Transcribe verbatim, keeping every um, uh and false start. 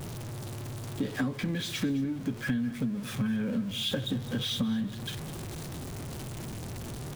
The alchemist removed the pan from the fire and set it aside.